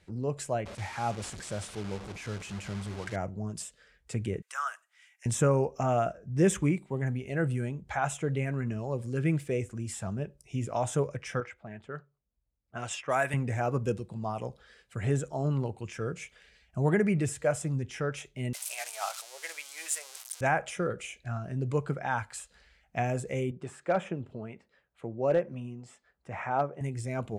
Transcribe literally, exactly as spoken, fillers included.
looks like to have a successful local church in terms of what God wants to get done. And so uh, this week, we're going to be interviewing Pastor Dan Renault of Living Faith Lee Summit. He's also a church planter, uh, striving to have a biblical model for his own local church. And we're going to be discussing the church in Antioch. And we're going to be using that church uh, in the book of Acts as a discussion point for what it means to have an example